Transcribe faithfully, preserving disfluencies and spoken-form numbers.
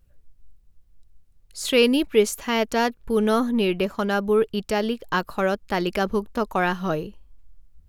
শ্ৰেণী পৃষ্ঠা এটাত পুনঃনিৰ্দেশনাবোৰ ইটালিক আখৰত তালিকাভুক্ত কৰা হয়।